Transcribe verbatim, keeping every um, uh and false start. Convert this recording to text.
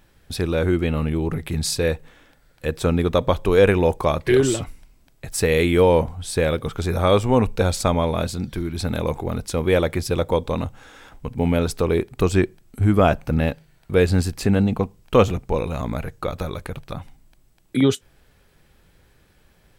silleen hyvin on juurikin se, että se on, niin kuin tapahtuu eri lokaatiossa. Kyllä. Että se ei ole siellä, koska siitähän olisi voinut tehdä samanlaisen tyylisen elokuvan, että se on vieläkin siellä kotona. Mutta mun mielestä oli tosi hyvä, että ne vei sen sitten sinne niin kuin toiselle puolelle Amerikkaa tällä kertaa. Just